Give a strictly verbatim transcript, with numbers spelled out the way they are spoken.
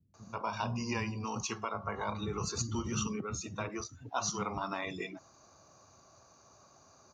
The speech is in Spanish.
Trabaja día y noche para pagarle los estudios universitarios a su hermana Elena.